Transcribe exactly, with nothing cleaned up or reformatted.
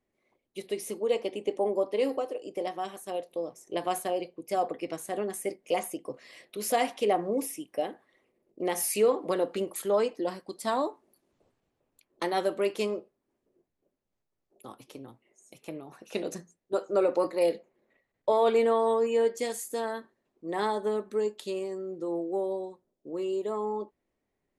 Yo estoy segura que a ti te pongo tres o cuatro y te las vas a saber todas, las vas a haber escuchado porque pasaron a ser clásicos. Tú sabes que la música nació, bueno, Pink Floyd, ¿lo has escuchado? Another Breaking... No, es que no, es que no, es que no, no, no lo puedo creer. All in all, you're just another break in the wall. We don't...